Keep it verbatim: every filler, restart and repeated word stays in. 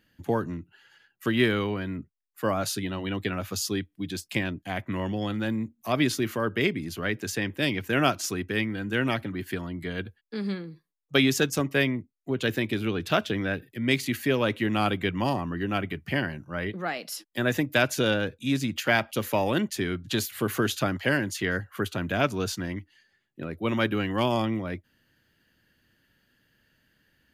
important for you and for us. You know, we don't get enough of sleep. We just can't act normal. And then obviously for our babies, right? The same thing. If they're not sleeping, then they're not going to be feeling good. Mm-hmm. But you said something which I think is really touching, that it makes you feel like you're not a good mom or you're not a good parent, right? Right. And I think that's a easy trap to fall into just for first-time parents here, first-time dads listening. You're like, what am I doing wrong? Like,